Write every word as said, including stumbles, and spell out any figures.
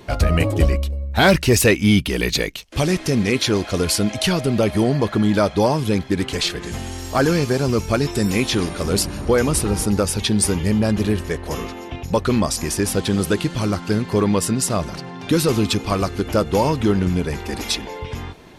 Emeklilik herkese iyi gelecek. Palette Natural Colors'ın iki adımda yoğun bakımıyla doğal renkleri keşfedin. Aloe Veralı Palette Natural Colors boyama sırasında saçınızı nemlendirir ve korur. Bakım maskesi saçınızdaki parlaklığın korunmasını sağlar. Göz alıcı parlaklıkta doğal görünümlü renkler için.